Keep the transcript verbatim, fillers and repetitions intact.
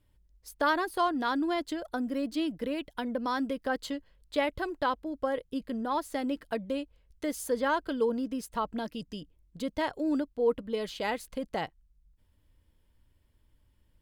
सतारां सौ नानुए च, अंग्रेजें ग्रेट अंडमान दे कच्छ चैठम टापू पर इक नौसैनिक अड्डे ते स'जा कालोनी दी स्थापना कीती, जित्थै हून पोर्ट ब्लेयर शैह्‌र स्थित ऐ।